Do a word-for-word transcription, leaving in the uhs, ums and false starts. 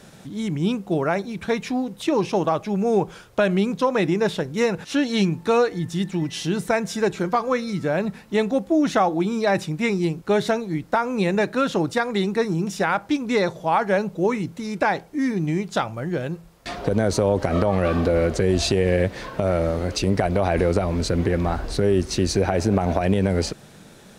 艺名果然一推出就受到注目。本名周美玲的沈燕是影歌以及主持三期的全方位艺人，演过不少文艺爱情电影，歌声与当年的歌手江玲跟银霞并列华人国语第一代玉女掌门人。 跟那时候感动人的这一些呃情感都还留在我们身边嘛，所以其实还是蛮怀念那个时候。